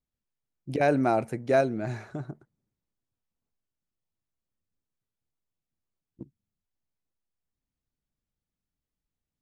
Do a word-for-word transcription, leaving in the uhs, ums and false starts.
Gelme artık gelme.